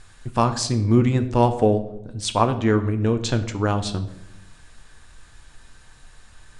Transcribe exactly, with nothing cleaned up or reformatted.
A fox seemed moody and thoughtful, and Spotted Deer made no attempt to rouse him.